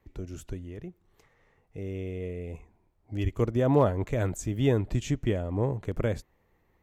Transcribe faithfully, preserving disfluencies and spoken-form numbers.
giusto ieri, e vi ricordiamo anche, anzi vi anticipiamo che presto